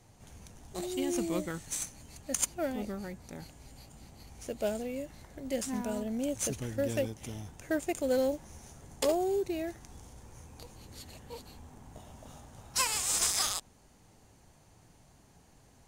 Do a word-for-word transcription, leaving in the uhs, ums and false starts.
She has a booger. That's alright. Booger right there. Does it bother you? It doesn't no. bother me. It's a perfect, it, uh... perfect little... Oh dear.